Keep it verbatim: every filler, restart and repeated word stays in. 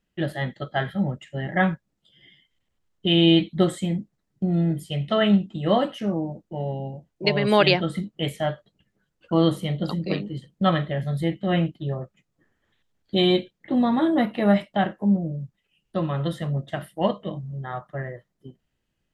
O sea, en total son ocho de RAM. Eh, doscientos, mm, ciento veintiocho o, De o memoria. cien, exacto, o doscientos Ok. cincuenta y seis. No, mentira, son ciento veintiocho. Eh, tu mamá no es que va a estar como tomándose muchas fotos, ni nada por el estilo.